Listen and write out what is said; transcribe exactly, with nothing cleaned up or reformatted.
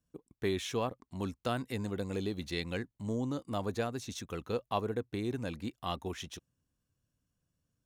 പേഷ്വാർ, മുൽത്താൻ എന്നിവിടങ്ങളിലെ വിജയങ്ങൾ മൂന്ന് നവജാതശിശുക്കൾക്ക് അവരുടെ പേര് നൽകി ആഘോഷിച്ചു.